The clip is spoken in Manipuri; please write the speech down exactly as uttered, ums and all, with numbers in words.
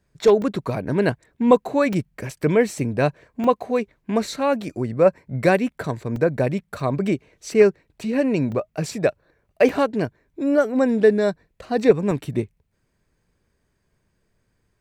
ꯑꯆꯧꯕ ꯗꯨꯀꯥꯟ ꯑꯃꯅ ꯃꯈꯣꯏꯒꯤ ꯀꯁꯇꯃꯔꯁꯤꯡꯗ ꯃꯈꯣꯏ ꯃꯁꯥꯒꯤ ꯑꯣꯏꯕ ꯒꯥꯔꯤ ꯈꯥꯝꯐꯝꯗ ꯒꯥꯔꯤ ꯈꯥꯝꯕꯒꯤ ꯁꯦꯜ ꯊꯤꯍꯟꯅꯤꯡꯕ ꯑꯁꯤꯗ ꯑꯩꯍꯥꯛꯅ ꯉꯛꯃꯟꯗꯅ ꯊꯥꯖꯕ ꯉꯝꯈꯤꯗꯦ ꯫